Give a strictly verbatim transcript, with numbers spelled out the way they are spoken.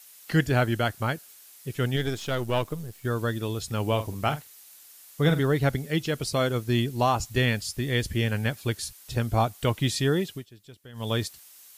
Good to have you back, mate. If you're new to the show, welcome. If you're a regular listener, welcome back. We're going to be recapping each episode of The Last Dance, the E S P N and Netflix ten-part docuseries, which has just been released